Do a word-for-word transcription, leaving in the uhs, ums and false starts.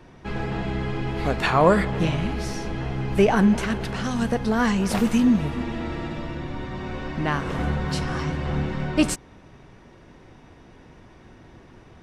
My power? Yes. The untapped power that lies within you. Now, child, it's